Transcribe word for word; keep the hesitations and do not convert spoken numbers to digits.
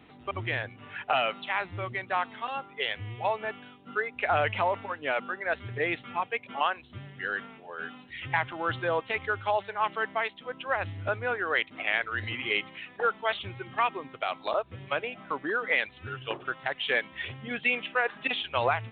Bogan of chaz bogan dot com in Walnut Creek, uh, California, bringing us today's topic on spirit boards. Afterwards, they'll take your calls and offer advice to address, ameliorate, and remediate your questions and problems about love, money, career, and spiritual protection using traditional